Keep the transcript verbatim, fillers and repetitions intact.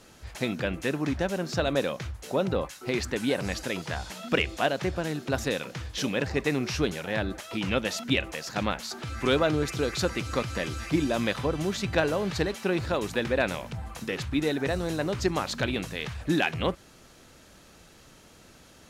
En Canterbury Tavern Salamero. ¿Cuándo? Este viernes treinta. Prepárate para el placer. Sumérgete en un sueño real y no despiertes jamás. Prueba nuestro exotic cóctel y la mejor música lounge, electro y house del verano. Despide el verano en la noche más caliente. La noche